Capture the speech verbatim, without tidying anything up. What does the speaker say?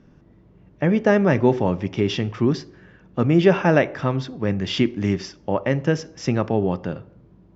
Every time I go for a vacation cruise, a major highlight comes when the ship leaves or enters Singapore water.